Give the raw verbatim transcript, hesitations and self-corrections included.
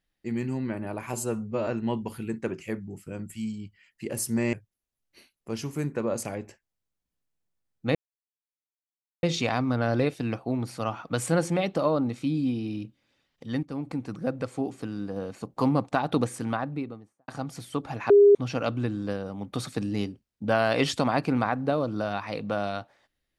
في منهم يعني على حسب بقى المطبخ اللي انت بتحبه، فاهم؟ في في اسماك، فشوف انت بقى ساعتها. ماشي يا عم، انا ليا في اللحوم الصراحه، بس انا سمعت اه ان في اللي انت ممكن تتغدى فوق في ال- في القمه بتاعته، بس الميعاد بيبقى من الساعه خمسة الصبح لحد اتناشر قبل ال- منتصف الليل. ده قشطه معاك الميعاد ده ولا هيبقى